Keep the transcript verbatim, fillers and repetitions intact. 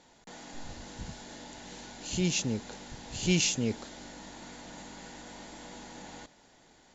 хищник хищник